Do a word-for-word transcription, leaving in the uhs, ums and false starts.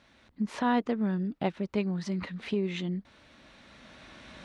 Inside the room, everything was in confusion.